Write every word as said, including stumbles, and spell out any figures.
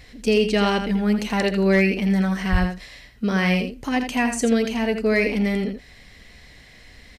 day job in one category, and then I'll have my podcast in one category, and then